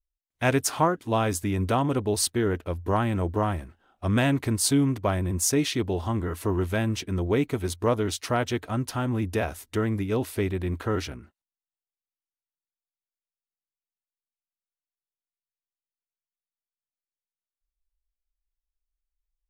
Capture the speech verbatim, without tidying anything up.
At its heart lies the indomitable spirit of Brian O'Brien, a man consumed by an insatiable hunger for revenge in the wake of his brother's tragic untimely death during the ill-fated incursion.